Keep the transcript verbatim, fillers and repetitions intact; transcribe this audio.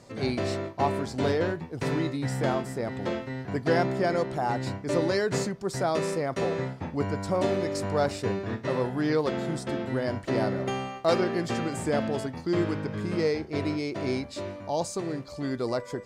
H offers layered and three D sound sampling. The Grand Piano Patch is a layered super sound sample with the tone and expression of a real acoustic grand piano. Other instrument samples included with the P A eighty-eight H also include electric